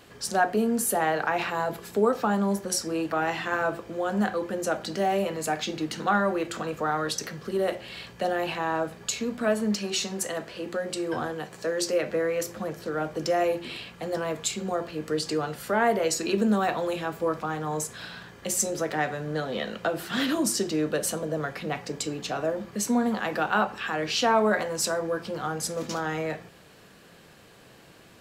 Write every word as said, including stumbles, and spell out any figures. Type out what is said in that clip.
So that being said, I have four finals this week. I have one that opens up today and is actually due tomorrow. We have twenty-four hours to complete it. Then I have two presentations and a paper due on Thursday at various points throughout the day. And then I have two more papers due on Friday. So even though I only have four finals, it seems like I have a million of finals to do, but some of them are connected to each other. This morning I got up, had a shower, and then started working on some of my